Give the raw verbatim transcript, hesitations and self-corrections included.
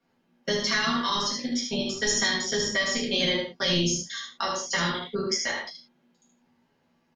The town also contains the census-designated place of Stone Hookstedt.